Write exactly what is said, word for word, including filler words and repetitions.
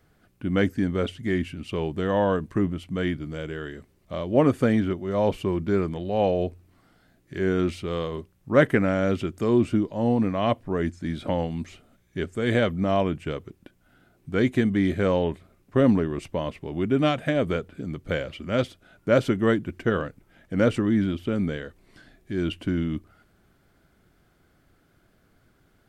to make the investigation. So there are improvements made in that area. Uh, one of the things that we also did in the law is uh, recognize that those who own and operate these homes, if they have knowledge of it, they can be held criminally responsible. We did not have that in the past, and that's that's a great deterrent, and that's the reason it's in there, is to